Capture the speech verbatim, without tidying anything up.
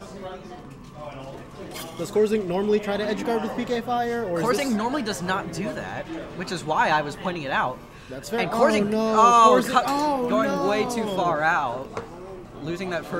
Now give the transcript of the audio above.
Does Korzing normally try to edge guard with P K Fire? Or Korzing this... normally does not do that, which is why I was pointing it out. That's fair. And Korzing, oh, no. oh, Korzing, oh going no. way too far out, losing that first.